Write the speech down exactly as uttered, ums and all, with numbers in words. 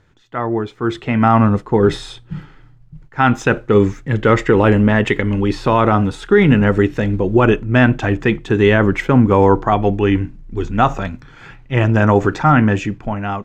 Star Wars first came out, and of course, concept of industrial light and magic, I mean, we saw it on the screen and everything, but what it meant, I think, to the average film goer probably was nothing. And then over time, as you point out,